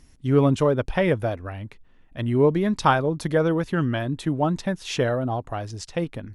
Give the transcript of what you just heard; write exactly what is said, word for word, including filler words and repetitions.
You will enjoy the pay of that rank, and you will be entitled, together with your men, to one-tenth share in all prizes taken.